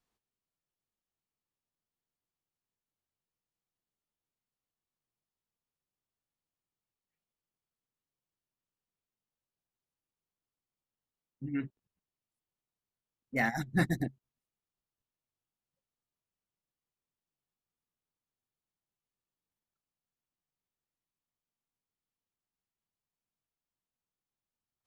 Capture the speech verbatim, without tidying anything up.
Ujú. Ya.